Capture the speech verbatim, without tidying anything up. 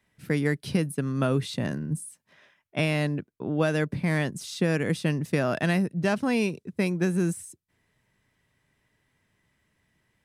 for your kids' emotions and whether parents should or shouldn't feel. And I definitely think this is